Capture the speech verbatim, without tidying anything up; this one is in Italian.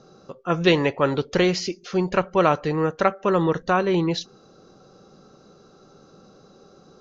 Avvenne quando Tracy fu intrappolata in una trappola mortale e inesplorata.